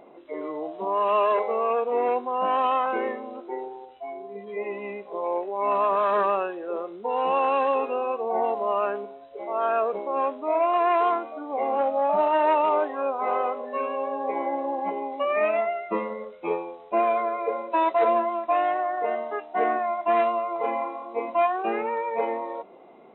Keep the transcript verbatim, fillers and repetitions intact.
You mother of mine, sweet Hawaiian mother of mine, I'll come back to Hawaii and you.